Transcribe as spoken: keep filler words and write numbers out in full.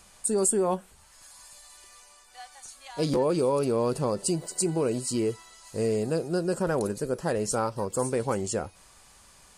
是哟是哟。哎、欸，有有有，哈，进进步了一阶。哎、欸，那那那看来我的这个泰雷莎哈装备换一下。